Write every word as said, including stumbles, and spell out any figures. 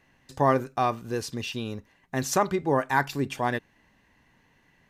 part of, of this machine. And some people are actually trying to